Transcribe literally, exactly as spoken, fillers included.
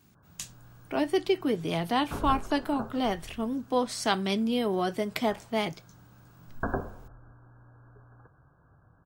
Roedd y digwyddiad ar ffordd y gogledd rhwng bws a menywod yn cerdded.